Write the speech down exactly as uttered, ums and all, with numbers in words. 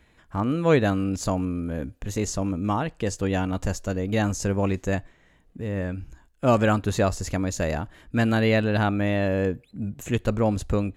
Han var ju den som, precis som Marquez, då gärna testade gränser och var lite eh, överentusiastisk kan man ju säga. Men när det gäller det här med flytta bromspunkt